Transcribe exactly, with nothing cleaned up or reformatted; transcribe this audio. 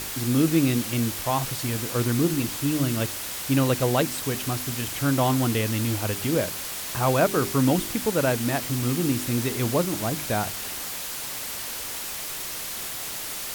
is moving in, in prophecy, or, or they're moving in healing. Like, you know, like a light switch must have just turned on one day and they knew how to do it. However, for most people that I've met who move in these things, it, it wasn't like that.